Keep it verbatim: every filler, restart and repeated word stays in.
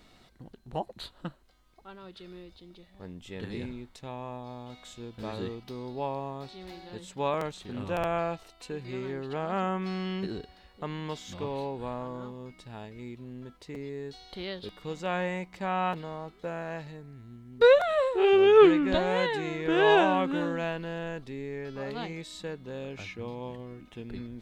What? I know Jimmy Ginger. When Jimmy talks about the war, it's worse than death to hear him. I must go out hiding my tears, tears, because I cannot bear him. Brigadier or Grenadier, they said they're short and